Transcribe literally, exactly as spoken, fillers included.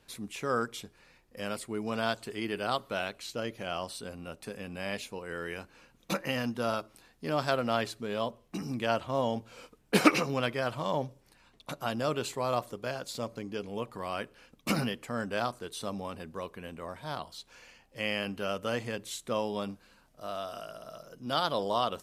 from church, and so we went out to eat at Outback Steakhouse in uh, t- in Nashville area, and uh, you know, had a nice meal. Got home. When I got home, I noticed right off the bat something didn't look right, and it turned out that someone had broken into our house, and uh, they had stolen uh, not a lot of